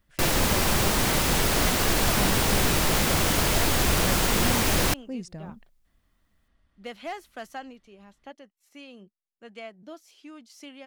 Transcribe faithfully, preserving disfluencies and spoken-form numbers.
Please don't. The health fraternity has started seeing that there are those huge serious